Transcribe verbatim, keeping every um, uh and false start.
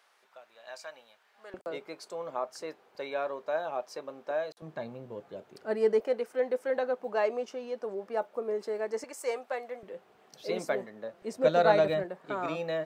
दिखा दिया, ऐसा नहीं है। एक एक स्टोन हाथ से तैयार होता है, हाथ से बनता है, इसमें टाइमिंग बहुत जाती है। और ये देखिए डिफरेंट डिफरेंट अगर पुगाई में चाहिए तो वो भी आपको मिल जाएगा, जैसे कि सेम पेंडेंट है, सेम पेंडेंट है, कलर अलग है, ये ग्रीन है,